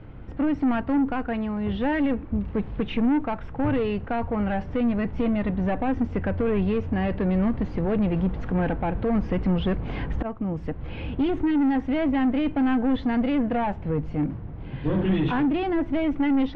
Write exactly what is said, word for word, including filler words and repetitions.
Спросим о том, как они уезжали, почему, как скоро и как он расценивает те меры безопасности, которые есть на эту минуту сегодня в египетском аэропорту. Он с этим уже столкнулся. И с нами на связи Андрей Панагушин. Андрей, здравствуйте. Добрый вечер. Андрей, на связи с нами